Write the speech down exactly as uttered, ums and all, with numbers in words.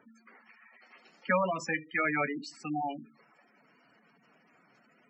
今日の説教より質問。